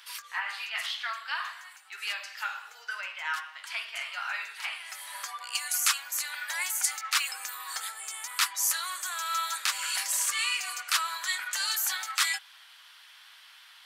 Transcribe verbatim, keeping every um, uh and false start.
As you get stronger, you'll be able to come all the way down, but take it at your own pace. You seem too nice to be alone, so lonely. See you going through something.